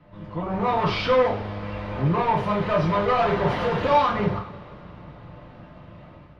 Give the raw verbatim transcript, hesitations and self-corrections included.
Con un nuovo show, un nuovo fantasmagorico fotonico.